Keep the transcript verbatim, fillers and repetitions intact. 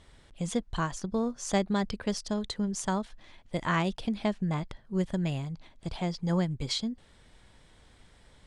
"Is it possible," said Monte Cristo to himself, "that I can have met with a man that has no ambition?"